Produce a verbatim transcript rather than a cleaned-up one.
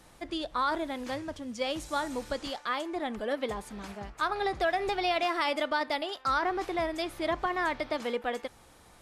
முப்பத்தி ஆறு ரன்கள் மற்றும் ஜெய்ஸ்வால் முப்பத்தி ஐந்து ரன்களும் விளாசினாங்க. அவங்களை தொடர்ந்து விளையாடிய ஹைதராபாத் அணி ஆரம்பத்திலிருந்தே சிறப்பான ஆட்டத்தை வெளிப்படுத்த